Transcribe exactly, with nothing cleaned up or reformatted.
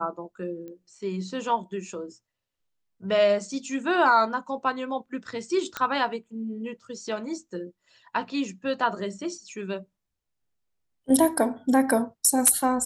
Donc, heu, c'est ce genre de choses. Mais si tu veux un accompagnement plus précis, je travaille avec une nutritionniste, heu, à qui je peux t'adresser si tu veux. D'accord, d'accord. Ça sera,